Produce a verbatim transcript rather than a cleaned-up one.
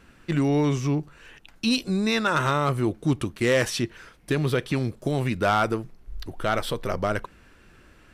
maravilhoso, inenarrável CultoCast. Temos aqui um convidado, o cara só trabalha com